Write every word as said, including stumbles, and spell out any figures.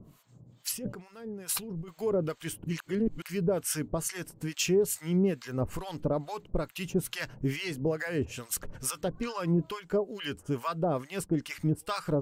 Все коммунальные службы города приступили к ликвидации последствий ЧС немедленно. Фронт работ практически весь Благовещенск. Затопило не только улицы. Вода в нескольких местах